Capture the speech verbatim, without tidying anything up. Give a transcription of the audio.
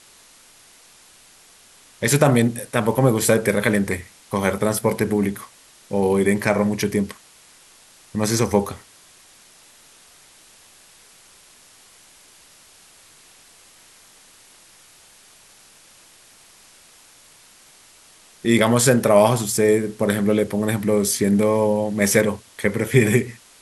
Eso también eh, tampoco me gusta de tierra caliente, coger transporte público o ir en carro mucho tiempo. No se sofoca. Y digamos en trabajos, usted, por ejemplo, le pongo un ejemplo siendo mesero, ¿qué prefiere?